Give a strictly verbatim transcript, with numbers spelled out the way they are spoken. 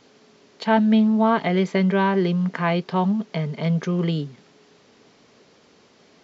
Chan Meng Wah Alexander Lim Kay Tong and Andrew Lee